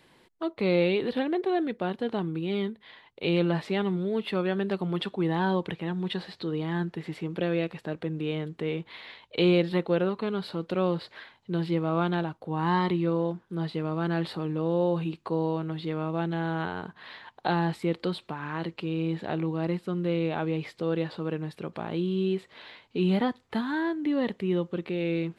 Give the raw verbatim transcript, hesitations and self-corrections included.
Ok, realmente de mi parte también eh, lo hacían mucho, obviamente con mucho cuidado, porque eran muchos estudiantes y siempre había que estar pendiente. Eh, recuerdo que nosotros nos llevaban al acuario, nos llevaban al zoológico, nos llevaban a, a ciertos parques, a lugares donde había historias sobre nuestro país y era tan divertido porque